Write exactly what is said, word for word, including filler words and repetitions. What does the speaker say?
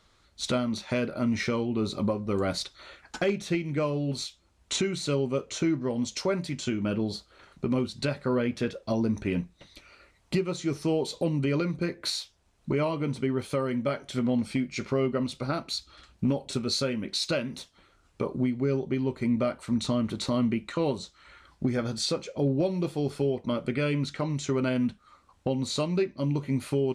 stands head and shoulders above the rest. eighteen golds, two silver, two bronze, twenty-two medals, the most decorated Olympian. Give us your thoughts on the Olympics. We are going to be referring back to them on future programmes perhaps, not to the same extent, but we will be looking back from time to time because we have had such a wonderful fortnight. The games come to an end on Sunday. I'm looking forward